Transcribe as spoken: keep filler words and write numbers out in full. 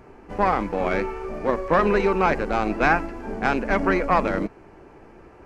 Farm Boy were firmly united on that and every other